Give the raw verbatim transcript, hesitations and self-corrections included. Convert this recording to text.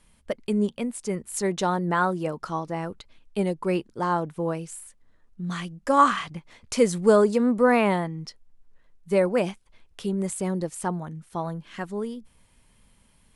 But in the instant Sir John Malyoe called out, in a great loud voice, "My God, 'tis William Brand!" Therewith came the sound of someone falling heavily